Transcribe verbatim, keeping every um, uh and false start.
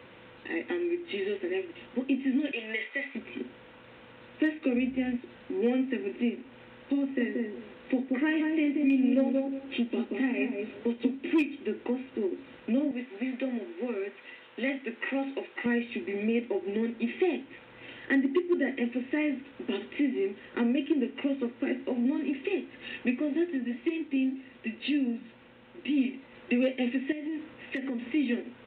I am with Jesus and everything. But it is not a necessity. First Corinthians one seventeen, Paul says, for Christ sent me not to baptize, but to preach the gospel, not with wisdom of words, lest the cross of Christ should be made of none effect. And the people that emphasize baptism are making the cross of Christ of none effect, because that is the same thing the Jews did. They were emphasizing circumcision.